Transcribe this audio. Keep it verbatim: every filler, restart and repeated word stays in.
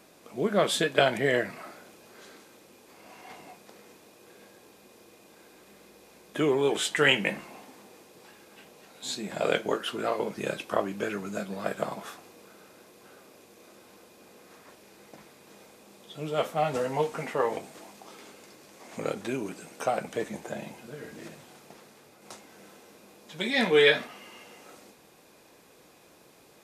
We're going to sit down here and do a little streaming. See how that works with all of you. Yeah, it's probably better with that light off. As soon as I find the remote control, what I do with the cotton picking thing. There it is. To begin with,